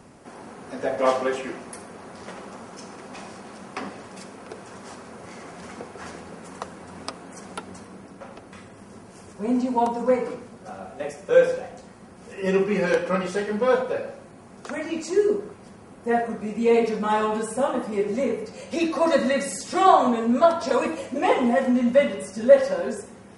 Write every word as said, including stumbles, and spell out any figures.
And that God bless you. When do you want the wedding? Uh, next Thursday. It'll be her twenty-second birthday. twenty-two? That would be the age of my oldest son if he had lived. He could have lived strong and macho if men hadn't invented stilettos.